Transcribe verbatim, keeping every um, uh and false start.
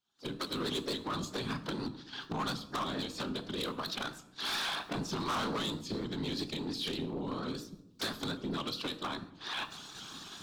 But the really big ones, they happen more or less by serendipity or by chance. And so my way into the music industry was definitely not a straight line.